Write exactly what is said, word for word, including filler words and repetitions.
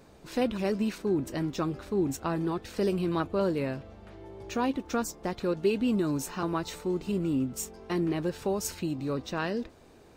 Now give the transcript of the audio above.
Fed healthy foods and junk foods are not filling him up earlier. Try to trust that your baby knows how much food he needs, and never force feed your child.